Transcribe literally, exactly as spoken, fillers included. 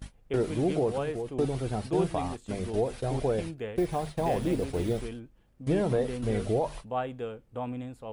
是如果中国推动这项新法，美国将会非常强有力的回应。您认为美国